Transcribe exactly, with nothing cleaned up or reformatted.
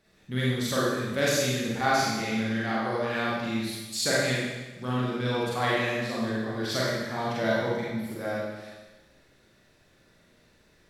New England start investing in the passing game, and they're not rolling out these second run-of-the-mill tight ends on their on their second contract, hoping for that